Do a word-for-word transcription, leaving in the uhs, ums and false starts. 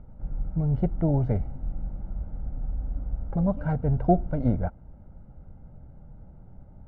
มึงคิดดูสิมันก็กลายเป็นทุกข์ไปอีกอ่ะ